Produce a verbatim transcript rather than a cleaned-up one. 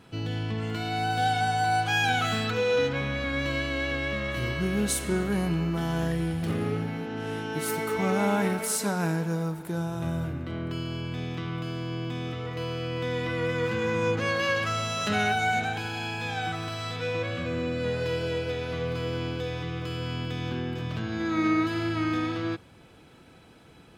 Whisper in my ear, it's the quiet side of God.